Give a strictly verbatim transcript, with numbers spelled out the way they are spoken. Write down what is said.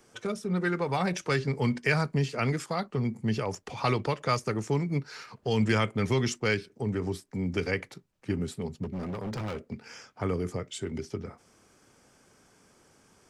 Podcast und er will über Wahrheit sprechen. Und er hat mich angefragt und mich auf Hallo Podcaster gefunden. Und wir hatten ein Vorgespräch und wir wussten direkt, wir müssen uns miteinander unterhalten. Hallo Rifat, schön bist du da.